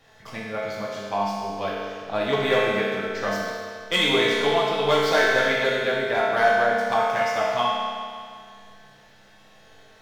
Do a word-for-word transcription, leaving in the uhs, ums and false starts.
clean it up as much as possible, but uh, you'll be able to get through it, trust me. Anyways, go on to the website, w w w dot rad rides podcast dot com.